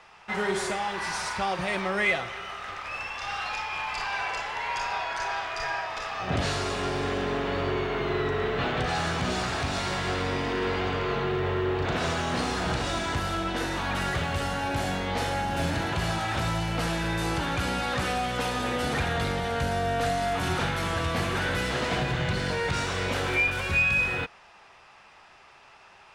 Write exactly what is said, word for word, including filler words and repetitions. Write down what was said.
Andrew's song, this is called Hey Maria.